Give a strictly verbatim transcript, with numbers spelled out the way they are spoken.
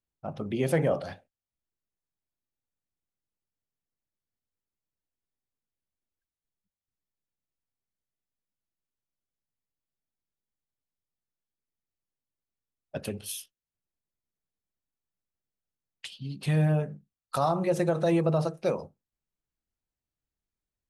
हाँ, तो डीएफए क्या होता है? अच्छा, ठीक है। काम कैसे करता है ये बता सकते हो?